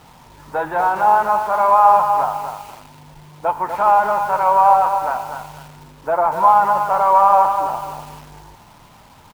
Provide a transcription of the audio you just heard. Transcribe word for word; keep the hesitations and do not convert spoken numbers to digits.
د جانانه سره واخله د خوشحاله سره واخله د رحمانه سره واخله